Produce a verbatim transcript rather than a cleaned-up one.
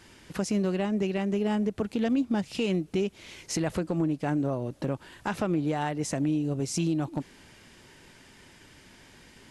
Fue haciendo grande, grande, grande, porque la misma gente se la fue comunicando a otro, a familiares, amigos, vecinos.